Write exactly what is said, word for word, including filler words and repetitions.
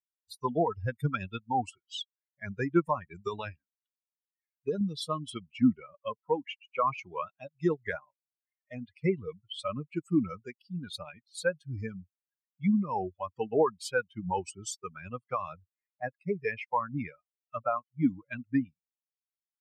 as the Lord had commanded Moses, and they divided the land. Then the sons of Judah approached Joshua at Gilgal, and Caleb, son of Jephunneh the Kenizzite, said to him, You know what the Lord said to Moses, the man of God, at Kadesh Barnea, about you and me.